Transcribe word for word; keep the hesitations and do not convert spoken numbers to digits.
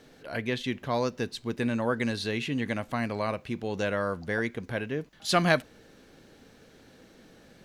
I guess you'd call it, that's within an organization, you're going to find a lot of people that are very competitive. Some have